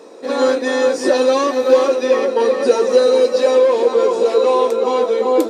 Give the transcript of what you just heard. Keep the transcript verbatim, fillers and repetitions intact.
سلام دادی منتظر جواب سلام بودی